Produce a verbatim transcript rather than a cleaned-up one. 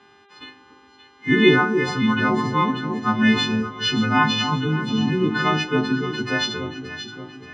Jullie hadden het model gebouwd waarmee ze simulaties gaan doen om nieuwe transporten door te testen.